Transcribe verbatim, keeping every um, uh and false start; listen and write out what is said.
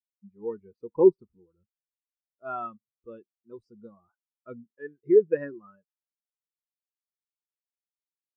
Georgia, so close to Florida, um, but no cigar. Uh, and here's the headline.